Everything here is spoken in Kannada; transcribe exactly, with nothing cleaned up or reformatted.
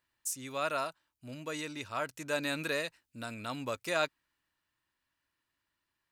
ಈ ವಾರ ಮುಂಬೈಯಲ್ಲಿ ಹಾಡ್ತಿದಾನೆ ಅಂದ್ರೆ ನಂಗ್ ನಂಬಕ್ಕೇ ಆಗ್ತಿಲ್ಲ.